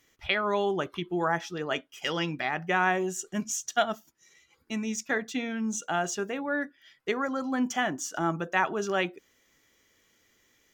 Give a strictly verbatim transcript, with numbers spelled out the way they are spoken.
peril. Like people were actually like killing bad guys and stuff in these cartoons. Uh, so they were, they were a little intense. Um, but that was like